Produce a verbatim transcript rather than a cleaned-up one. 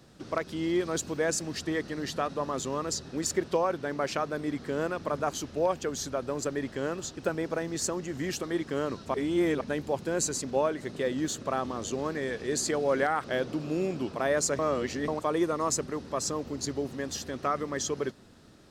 para que nós pudéssemos ter aqui no estado do Amazonas um escritório da Embaixada Americana para dar suporte aos cidadãos americanos e também para a emissão de visto americano. E da importância simbólica que é isso para a Amazônia, esse é o olhar é, do mundo para essa região. Falei da nossa preocupação com o desenvolvimento sustentável, mas sobretudo